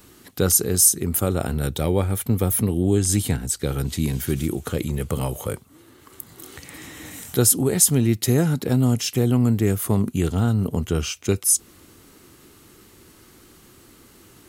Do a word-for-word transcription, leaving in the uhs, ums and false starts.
dass es im Falle einer dauerhaften Waffenruhe Sicherheitsgarantien für die Ukraine brauche. Das U S-Militär hat erneut Stellungen der vom Iran unterstützten